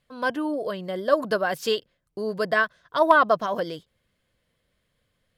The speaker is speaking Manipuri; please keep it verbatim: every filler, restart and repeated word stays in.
ꯃꯔꯨ ꯑꯣꯏꯅ ꯂꯧꯗꯕ ꯑꯁꯤ ꯎꯕꯗ ꯑꯋꯥꯕ ꯐꯥꯎꯍꯜꯂꯤ꯫